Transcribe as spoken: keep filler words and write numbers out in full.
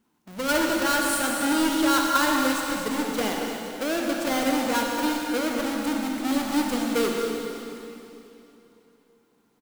World का सबने शा हाईएस्ट ब्रिज है, ये बेचारे यात्री ये ब्रिज दिखने की जंदे।